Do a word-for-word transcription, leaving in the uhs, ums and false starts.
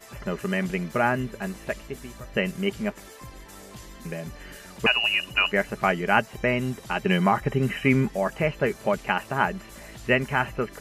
listeners remembering brands and sixty-three percent making a them. Diversify your ad spend, add a new marketing stream, or test out podcast ads, Zencasters